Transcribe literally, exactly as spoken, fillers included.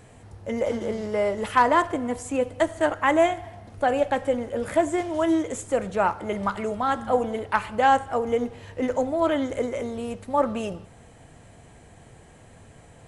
الحالات النفسية تأثر على طريقة الخزن والاسترجاع للمعلومات أو للأحداث أو للأمور اللي تمر بين